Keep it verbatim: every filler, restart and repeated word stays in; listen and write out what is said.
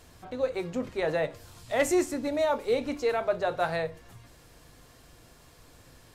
Party को एकजुट किया जाए। ऐसी स्थिति में अब एक ही चेहरा बच जाता है।